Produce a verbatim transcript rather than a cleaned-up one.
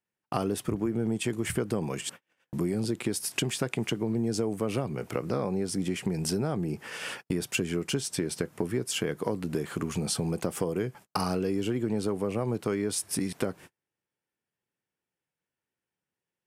ale spróbujmy mieć jego świadomość. Bo język jest czymś takim, czego my nie zauważamy, prawda? On jest gdzieś między nami, jest przeźroczysty, jest jak powietrze, jak oddech, różne są metafory, ale jeżeli go nie zauważamy, to jest i tak